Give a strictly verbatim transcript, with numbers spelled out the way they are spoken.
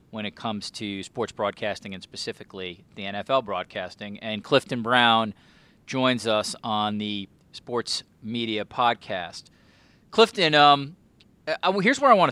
when it comes to sports broadcasting and specifically the N F L broadcasting. And Clifton Brown joins us on the Sports Media Podcast. Clifton, um, I, here's where I want